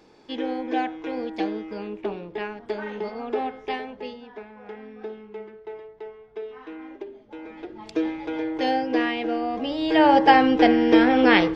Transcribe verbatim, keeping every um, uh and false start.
Đồ lót trôi từ cường trồng cao từng bộ lót trang pi bàn từ ngày bộ mi lô tâm tình ngày